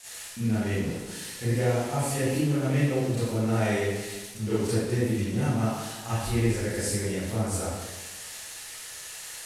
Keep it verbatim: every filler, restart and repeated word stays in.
na neno. Katika afya ya kinywa na meno utakuwa naye Daktari David Nyama akieleza katika sehemu ya kwanza